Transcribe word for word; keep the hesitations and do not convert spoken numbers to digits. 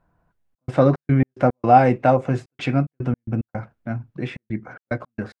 Falou que o estava lá e tal, eu falei assim, tô chegando também pra brincar, né? Deixa ele ir, vai com Deus.